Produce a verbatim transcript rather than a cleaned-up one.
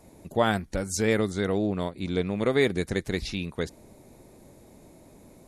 cinquanta zero zero uno il numero verde, tre tre cinque